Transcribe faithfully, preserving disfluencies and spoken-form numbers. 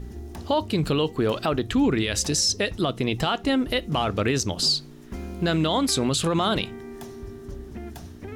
Hoc in colloquio audituri estis et latinitatem et barbarismos. Nem non sumus Romani.